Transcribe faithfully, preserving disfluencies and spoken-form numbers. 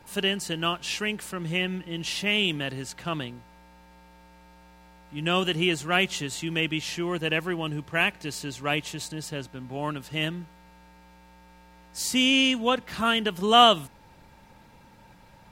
confidence and not shrink from him in shame at his coming. You know that he is righteous. You may be sure that everyone who practices righteousness has been born of him. See what kind of love